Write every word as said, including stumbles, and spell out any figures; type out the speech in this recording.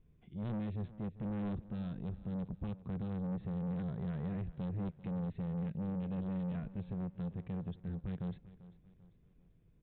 ilmeisesti, että ne johtaa, johtaa niin palkkojen alentamiseen ja, ja, ja ehtojen heikkenemiseen ja niin edelleen. Ja tässä viittaa, että kertoisi tähän paikalliseen